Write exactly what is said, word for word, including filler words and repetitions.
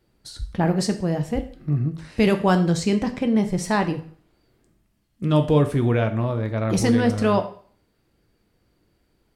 Claro que se puede hacer, uh-huh. pero cuando sientas que es necesario. No por figurar, ¿no? De cara al Ese público, es nuestro...